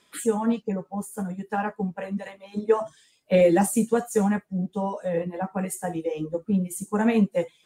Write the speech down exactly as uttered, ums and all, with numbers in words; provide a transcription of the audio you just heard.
azioni che lo possano aiutare a comprendere meglio eh, la situazione appunto eh, nella quale sta vivendo. Quindi sicuramente